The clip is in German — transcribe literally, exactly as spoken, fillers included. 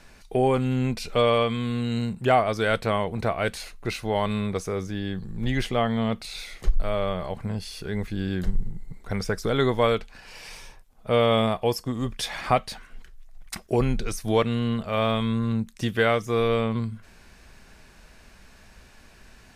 Und ähm, ja, also er hat da unter Eid geschworen, dass er sie nie geschlagen hat, äh, auch nicht irgendwie keine sexuelle Gewalt äh, ausgeübt hat. Und es wurden ähm, diverse